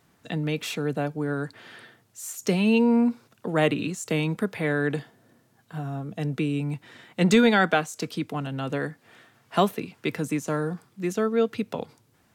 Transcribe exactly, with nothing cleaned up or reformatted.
and make sure that we're staying ready, staying prepared, um, and being and doing our best to keep one another healthy, because these are these are real people.